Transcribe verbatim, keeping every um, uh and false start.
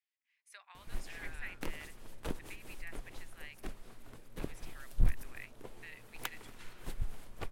So all those tricks I did, the baby death, which is like, it was terrible, by the way. The, we did it